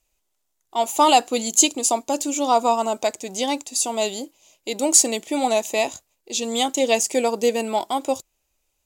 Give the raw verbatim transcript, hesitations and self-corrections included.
Enfin, la politique ne semble pas toujours avoir un impact direct sur ma vie, et donc ce n'est plus mon affaire, et je ne m'y intéresse que lors d'événements importants.